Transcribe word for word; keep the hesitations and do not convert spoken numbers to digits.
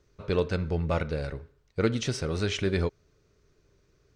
pilotem bombardéru. Rodiče se rozešli v jeho